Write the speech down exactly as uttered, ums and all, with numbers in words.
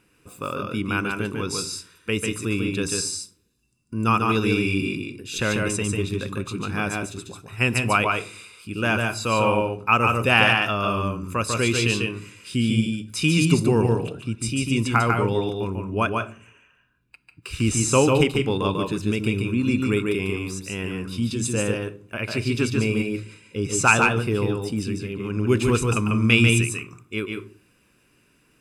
uh, the management was basically just not really sharing the same vision that Kojima has, which is hence why he left. So out of that um, frustration, he teased the world. He teased the entire world on what he's so capable of, which is making really great games. And he just said, actually, he just made a Silent Hill teaser game, which was amazing. It,